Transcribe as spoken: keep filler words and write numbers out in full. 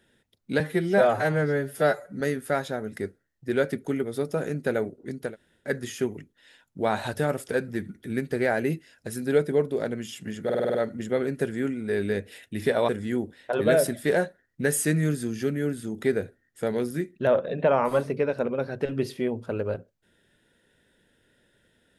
لكن لا، صح. انا ما ينفع ما ينفعش اعمل كده دلوقتي. بكل بساطه، انت لو انت لو قد الشغل وهتعرف تقدم اللي انت جاي عليه. اصل دلوقتي برضو انا مش مش بعمل مش بعمل انترفيو ل- ل- لفئه واحده، انترفيو خلي لنفس بالك، الفئه، ناس سينيورز وجونيورز وكده، فاهم قصدي؟ لو انت لو عملت كده خلي بالك هتلبس فيهم، خلي بالك.